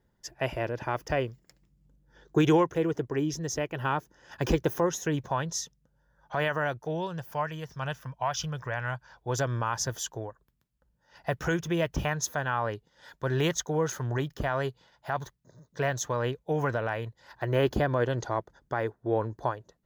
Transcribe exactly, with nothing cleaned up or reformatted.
ahead at half-time. Gweedore played with a breeze in the second half and kicked the first three points. However, a goal in the fortieth minute from Oisín McGrenna was a massive score. It proved to be a tense finale, but late scores from Reid Kelly helped Glen Swilly over the line and they came out on top by one point.